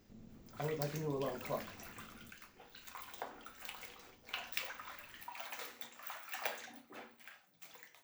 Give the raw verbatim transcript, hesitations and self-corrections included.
I would like a new alarm clock.